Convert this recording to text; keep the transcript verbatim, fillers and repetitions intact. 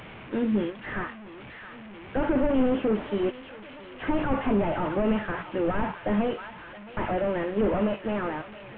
อือหือค่ะก็คือพวกนี้มีชูชีพให้เอาแผ่นใหญ่ออกด้วยไหมคะหรือว่าจะให้ปัดไว้ตรงนั้นหรือว่าไม่ไม่เอาแล้ว